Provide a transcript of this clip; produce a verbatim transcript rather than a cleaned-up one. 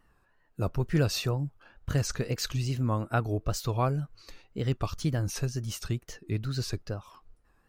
La population, presque exclusivement agro-pastorale, est répartie dans seize districts et douze secteurs.